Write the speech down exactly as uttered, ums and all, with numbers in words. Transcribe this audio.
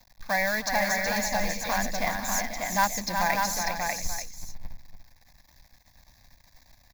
Prioritize based on the content, not the device.